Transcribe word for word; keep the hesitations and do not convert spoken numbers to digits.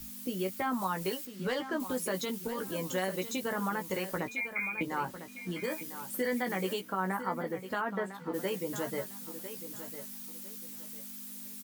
எட்டாம் ஆண்டில் welcome to சஜன்பூர் என்ற வெற்றிகரமான திரைப்படம். இது சிறந்த நடிகைக்கான அவரது ஸ்டார்டஸ்ட் விருதை வென்றது.